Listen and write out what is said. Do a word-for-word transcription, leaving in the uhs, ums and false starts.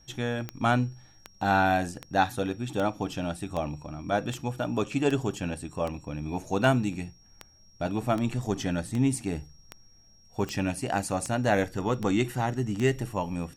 که من از ده سال پیش دارم خودشناسی کار میکنم. بعد بهش گفتم با کی داری خودشناسی کار میکنی؟ میگفت خودم دیگه. بعد گفتم این که خودشناسی نیست که، خودشناسی اساساً در ارتباط با یک فرد دیگه اتفاق میفته.